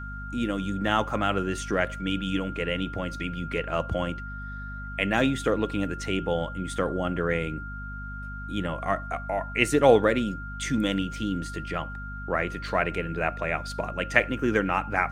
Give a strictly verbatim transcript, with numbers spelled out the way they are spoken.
you know, you now come out of this stretch, maybe you don't get any points, maybe you get a point, and now you start looking at the table and you start wondering, you know, are, are is it already too many teams to jump, right, to try to get into that playoff spot? Like, technically they're not that